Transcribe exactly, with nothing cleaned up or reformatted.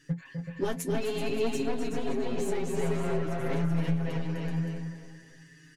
Let's